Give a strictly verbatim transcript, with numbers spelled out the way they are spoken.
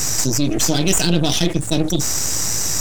So I guess out of a hypothetical